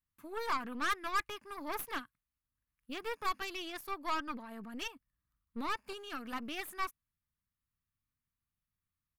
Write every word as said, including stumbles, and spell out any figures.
फुलहरूमा नटेक्नुहोस् न। यदि तपाईँले यसो गर्नुभयो भने म तिनीहरूलाई बेच्न